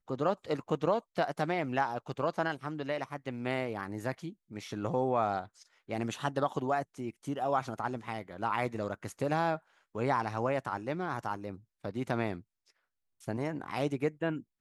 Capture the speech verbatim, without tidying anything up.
قدرات القدرات ت- تمام. لا القدرات انا الحمد لله لحد ما يعني ذكي، مش اللي هو يعني مش حد باخد وقت كتير قوي عشان اتعلم حاجه. لا عادي لو ركزت لها وهي على هوايه اتعلمها هتعلمها، فدي تمام. ثانيا عادي جدا.